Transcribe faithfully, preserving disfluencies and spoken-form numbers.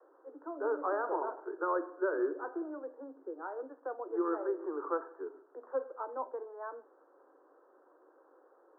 If you can't no, I am answering. No, I, no. I think you're repeating. I understand what you're, you're saying. You're repeating the question. Because I'm not getting the answer.